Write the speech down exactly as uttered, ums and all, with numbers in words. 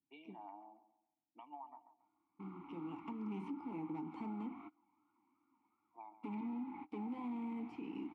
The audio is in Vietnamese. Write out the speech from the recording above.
ý là nó ngon ạ. Ừ, kiểu là ăn vì sức khỏe của bản thân đấy. Vâng. Tính, tính ra chị